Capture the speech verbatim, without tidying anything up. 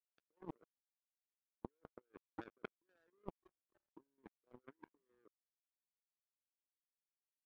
Me acerqué ahí y cuando vi que